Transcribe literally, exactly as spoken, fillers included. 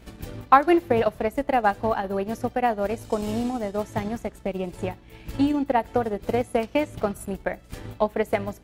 Arwin Freight ofrece trabajo a dueños operadores con mínimo de dos años de experiencia y un tractor de tres ejes con sleeper. Ofrecemos